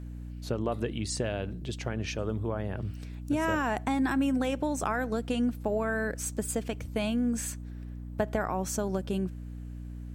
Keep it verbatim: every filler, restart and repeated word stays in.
So I love that you said, just trying to show them who I am. That's yeah. It. And I mean, labels are looking for specific things, but they're also looking